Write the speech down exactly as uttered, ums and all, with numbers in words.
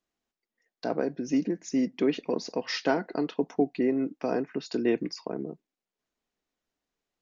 Dabei besiedelt sie durchaus auch stark anthropogen beeinflusste Lebensräume.